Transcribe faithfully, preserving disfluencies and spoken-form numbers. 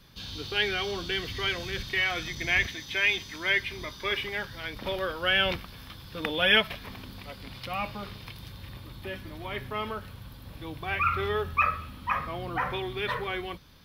The thing that I want to demonstrate on this cow is you can actually change direction by pushing her. I can pull her around to the left. I can stop her, stepping away from her, go back to her. If I want her to pull her this way, one